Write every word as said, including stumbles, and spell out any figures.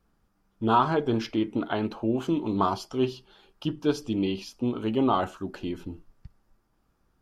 Nahe den Städten Eindhoven und Maastricht gibt es die nächsten Regionalflughäfen.